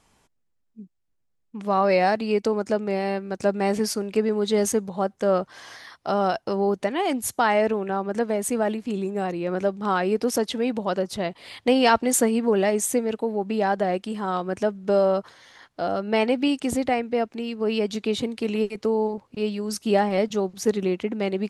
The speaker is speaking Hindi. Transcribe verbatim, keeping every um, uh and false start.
वाह यार, ये तो मतलब मैं मतलब मैं ऐसे सुन के भी मुझे ऐसे बहुत अ, अ, वो होता है ना इंस्पायर होना, मतलब वैसी वाली फीलिंग आ रही है। मतलब हाँ, ये तो सच में ही बहुत अच्छा है। नहीं, आपने सही बोला, इससे मेरे को वो भी याद आया कि हाँ मतलब अ, अ, मैंने भी किसी टाइम पे अपनी वही एजुकेशन के लिए तो ये यूज़ किया है, जॉब से रिलेटेड मैंने भी